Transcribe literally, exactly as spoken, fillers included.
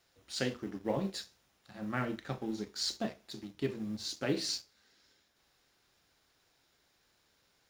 sacred right, and married couples expect to be given space.